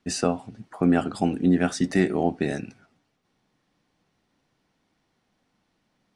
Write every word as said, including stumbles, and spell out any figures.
Essor des premières grandes universités européennes.